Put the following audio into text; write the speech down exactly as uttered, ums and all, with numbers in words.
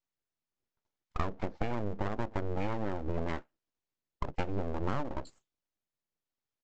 El cafè entrava també en el dinar, perquè havíem de moure's.